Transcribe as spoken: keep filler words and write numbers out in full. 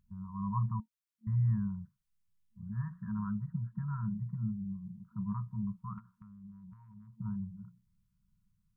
وانا برضو ايه، ماشي، انا ما عنديش مشكلة اديك الخبرات والنصائح في موضوع مصنع ال-